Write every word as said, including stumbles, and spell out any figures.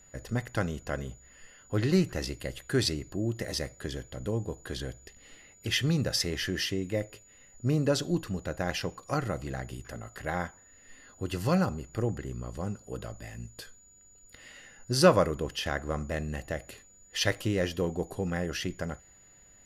megtanítani, hogy létezik egy középút ezek között a dolgok között, és mind a szélsőségek, mind az útmutatások arra világítanak rá, hogy valami probléma van odabent. Zavarodottság van bennetek, sekélyes dolgok homályosítanak,